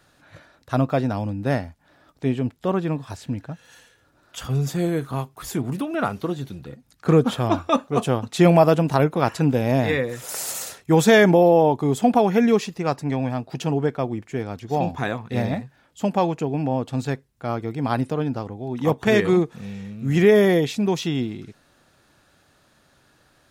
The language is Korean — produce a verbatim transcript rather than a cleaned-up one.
단어까지 나오는데 어떻게 좀 떨어지는 것 같습니까? 전세가 글쎄 우리 동네는 안 떨어지던데. 그렇죠. 그렇죠. 지역마다 좀 다를 것 같은데. 예. 요새 뭐 그 송파구 헬리오시티 같은 경우에 한 구천오백 가구 입주해 가지고 송파요? 예. 예. 송파구 쪽은 뭐 전세 가격이 많이 떨어진다 그러고 옆에 아, 그 음. 위례 신도시